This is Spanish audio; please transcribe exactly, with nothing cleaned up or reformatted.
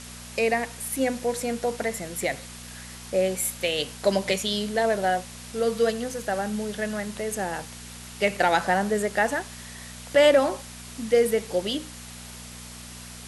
era cien por ciento presencial. Este, como que sí, la verdad, los dueños estaban muy renuentes a que trabajaran desde casa, pero desde COVID